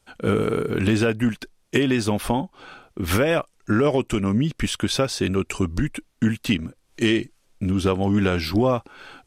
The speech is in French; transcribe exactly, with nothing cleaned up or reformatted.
euh, les adultes et les enfants vers leur autonomie, puisque ça, c'est notre but ultime. Et nous avons eu la joie